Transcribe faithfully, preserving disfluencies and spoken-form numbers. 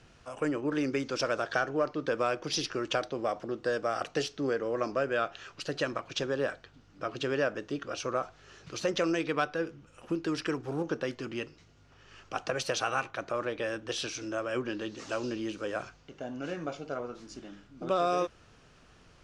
Joino, gurlin behitozak eta kargu hartute, ba, ikusizko txartu, ba, purute, ba, artestu ero, holan, bai, beha, usteetxean bakotxe bereak, bakotxe bereak betik, basora, usteetxean nahi bate, junte euskero burruk eta iturien, bat beste adarka eta horrek desezun da, ba, euren, launeri ez baia. Eta noren basotara botatzen ziren? Ba,